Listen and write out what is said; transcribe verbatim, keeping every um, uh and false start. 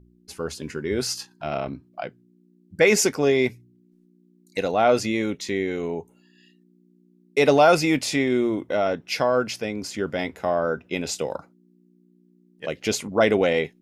first introduced. Um, I basically it allows you to it allows you to uh, charge things to your bank card in a store, yep. like just right away